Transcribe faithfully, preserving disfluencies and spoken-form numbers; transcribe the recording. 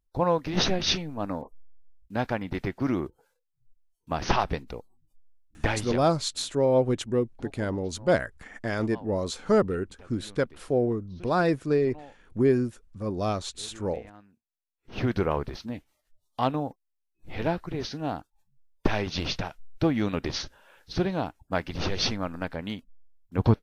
このギリシャ神話の中に出てくる、まあ、サーペント。It's the last straw which broke the camel's back, and it was Herbert who stepped forward blithely with the last straw. ヒュドラをですね、あのヘラクレスが退治したというのです。それが、まあ、ギリシャ神話の中に残って